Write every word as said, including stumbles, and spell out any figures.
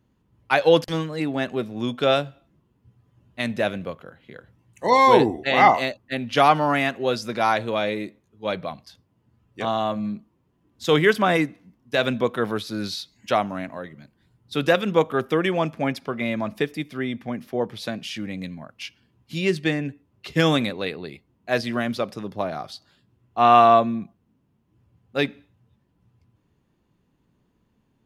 I ultimately went with Luka and Devin Booker here. Oh, with, and, wow. And, and Ja Morant was the guy who I who I bumped. Yep. Um, so here's my Devin Booker versus Ja Morant argument. So Devin Booker, thirty-one points per game on fifty-three point four percent shooting in March. He has been killing it lately as he ramps up to the playoffs. Um, like,